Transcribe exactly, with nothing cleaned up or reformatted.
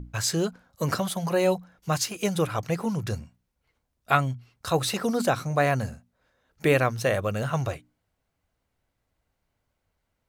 दासो ओंखाम संग्रायाव मासे एन्जर हाबनायखौ नुदों। आं खावसेखौनो जाखांबायानो, बेराम जायाबानो हामबाय।